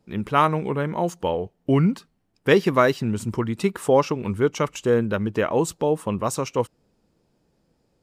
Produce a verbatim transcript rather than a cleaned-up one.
in Planung oder im Aufbau? Und welche Weichen müssen Politik, Forschung und Wirtschaft stellen, damit der Ausbau von Wasserstoff